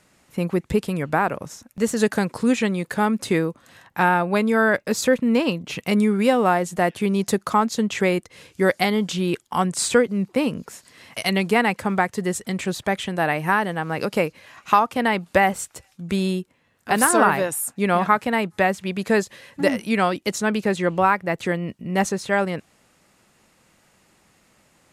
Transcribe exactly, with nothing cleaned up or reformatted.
I think with picking your battles. This is a conclusion you come to uh, when you're a certain age and you realize that you need to concentrate your energy on certain things. And again, I come back to this introspection that I had and I'm like, okay, how can I best be an ally? Service. You know, yeah. How can I best be? Because, the, mm. you know, it's not because you're Black that you're necessarily an